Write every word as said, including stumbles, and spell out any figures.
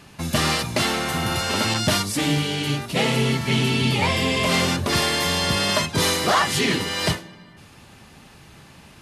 C K B A loves you.